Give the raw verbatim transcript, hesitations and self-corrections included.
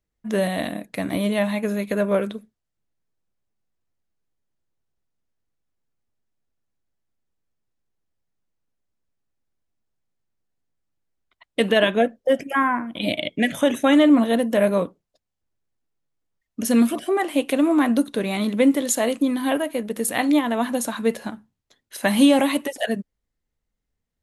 ده كان قايل لي على حاجة زي كده برضو. الدرجات تطلع إيه، ندخل فاينل من غير الدرجات. بس المفروض هما اللي هيتكلموا مع الدكتور، يعني البنت اللي سألتني النهاردة كانت بتسألني على واحدة صاحبتها، فهي راحت تسأل.